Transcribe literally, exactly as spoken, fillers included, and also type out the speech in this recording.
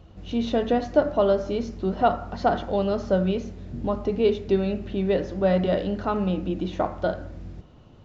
she suggested policies to help such owners service mortgage during periods where their income may be disrupted